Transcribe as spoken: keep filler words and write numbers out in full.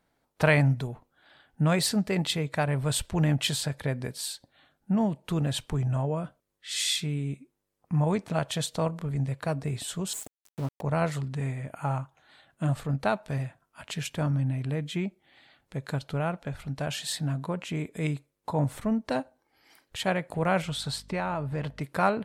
trendul. Noi suntem cei care vă spunem ce să credeți. Nu tu ne spui nouă. Și mă uit la acest orb vindecat de Iisus, la curajul de a înfrunta pe acești oameni ai legii, pe cărturari, pe fruntași și sinagogii, îi confruntă și are curajul să stea vertical